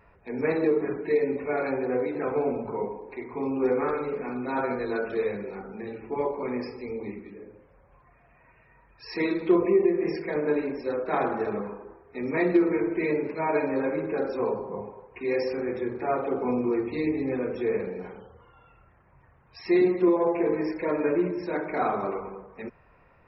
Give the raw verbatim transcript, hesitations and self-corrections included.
È meglio per te entrare nella vita monco che con due mani andare nella genna, nel fuoco inestinguibile. Se il tuo piede ti scandalizza, taglialo. È meglio per te entrare nella vita zoppo che essere gettato con due piedi nella genna. Se il tuo occhio ti scandalizza, cavalo.